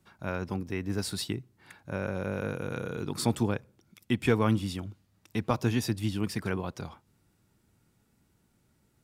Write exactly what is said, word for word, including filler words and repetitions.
euh, donc des, des associés, euh, donc s'entourer, et puis avoir une vision, et partager cette vision avec ses collaborateurs.